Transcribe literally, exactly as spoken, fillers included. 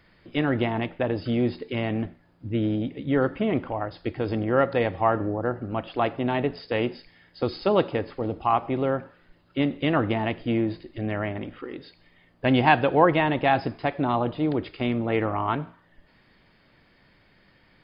inorganic that is used in the European cars, because in Europe they have hard water, much like the United States. So silicates were the popular in inorganic used in their antifreeze. Then you have the organic acid technology, which came later on.